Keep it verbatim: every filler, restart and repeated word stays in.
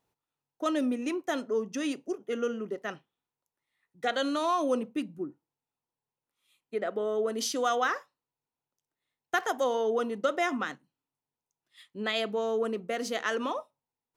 kono mi limtan ɗo joyi ɓurɗe lollude tan. Gaɗannowo woni pitbull, ɗiɗaɓo woni chihuahua, tataɓo woni doberman, nayeɓo woni berger allemand,